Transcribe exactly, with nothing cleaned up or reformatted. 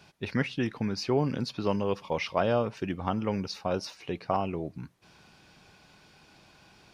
Ich möchte die Kommission, insbesondere Frau Schreyer, für die Behandlung des Falls Flekar loben.